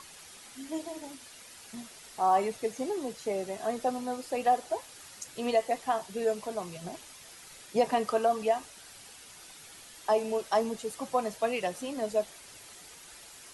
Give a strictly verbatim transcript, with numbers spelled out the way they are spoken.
Ay, es que el cine es muy chévere. A mí también me gusta ir harto. Y mira que acá, yo vivo en Colombia, ¿no? Y acá en Colombia hay, mu- hay muchos cupones para ir al cine. O sea,